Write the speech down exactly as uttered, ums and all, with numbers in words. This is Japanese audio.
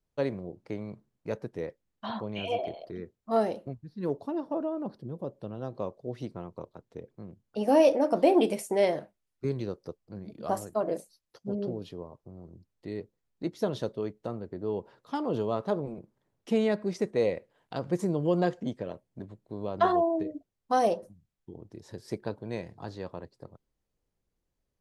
ふたりもけんやってて、そこに預けて、はい。うん別にお金払わなくてもよかったな。なんかコーヒーかなんか買って。うん。意外、なんか便利ですね。便利だった。うん、あの、助かる。と当時は。うん。で、で、ピサのシャトー行ったんだけど、彼女は多分、倹約してて、あ、別に登んなくていいからって僕はあ登って、ーはい。そうで、せ、せっかくね、アジアから来たから。